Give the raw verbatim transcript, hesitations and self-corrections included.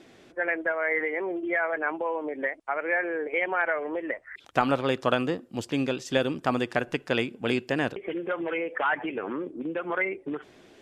எந்த வகையிலையும் இந்தியாவை நம்பவும் இல்லை, அவர்கள் ஏமாறவும் இல்லை. தமிழர்களை தொடர்ந்து முஸ்லிம்கள் சிலரும் தமது கருத்துக்களை வெளியிட்டனர். சென்ற முறையை காட்டிலும் இந்த முறை